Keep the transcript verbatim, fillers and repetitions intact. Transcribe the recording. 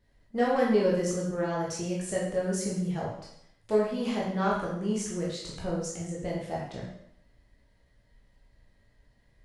No one knew of his liberality except those whom he helped, for he had not the least wish to pose as a benefactor.